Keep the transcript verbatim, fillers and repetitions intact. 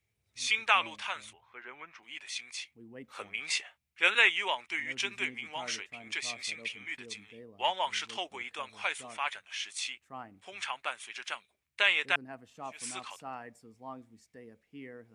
新大陆探索和人文主义的兴起，很明显，人类以往对于针对冥王水平这行星频率的经历，往往是透过一段快速发展的时期，通常伴随着战鼓，但也带思考的。